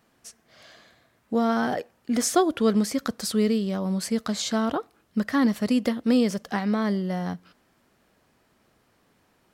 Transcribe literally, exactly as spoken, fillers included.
وللصوت والموسيقى التصويرية وموسيقى الشارة مكانة فريدة، ميزت أعمال